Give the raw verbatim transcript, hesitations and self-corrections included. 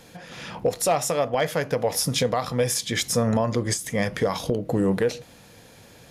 Утсаа асаагаад Wi-Fi-тай болсон чинь баах мессеж ирсэн Mon Logistic-ийн ай пи авах уугүй юу гэл.